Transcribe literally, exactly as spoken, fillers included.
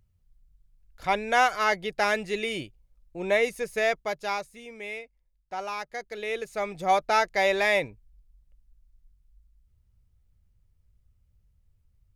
खन्ना आ गीताञ्जलि उन्नैस सय पचासीमे तलाकक लेल समझौता कयलनि।